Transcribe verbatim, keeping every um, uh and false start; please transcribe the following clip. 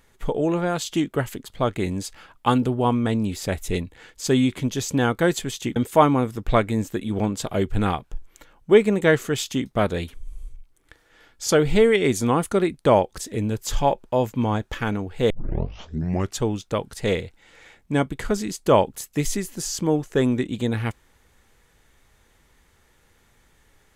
put all of our Astute Graphics plugins under one menu setting. So you can just now go to Astute and find one of the plugins that you want to open up. We're going to go for Astute Buddy. So here it is, and I've got it docked in the top of my panel here. My tool's docked here. Now because it's docked, this is the small thing that you're going to have